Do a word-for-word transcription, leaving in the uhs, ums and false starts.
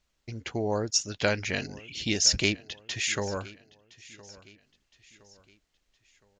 Heading towards the dungeon, he escaped to shore.